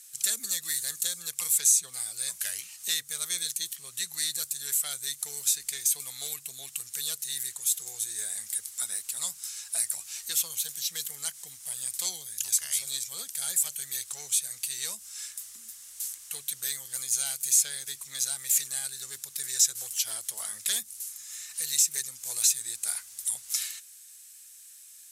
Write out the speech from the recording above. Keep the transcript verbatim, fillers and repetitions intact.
Il termine guida è un termine professionale, okay. E per avere il titolo di guida ti devi fare dei corsi che sono molto molto impegnativi, costosi e anche parecchio, no? Ecco, io sono semplicemente un accompagnatore di escursionismo okay. del C A I, ho fatto i miei corsi anch'io, tutti ben organizzati, seri, con esami finali dove potevi essere bocciato anche, e lì si vede un po' la serietà, no?